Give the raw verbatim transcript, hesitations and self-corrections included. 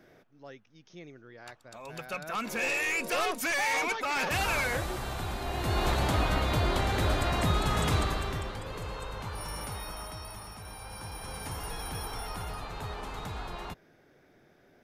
like you can't even react that. Oh, bad. Lift up Dante! Dante oh, with the God. header!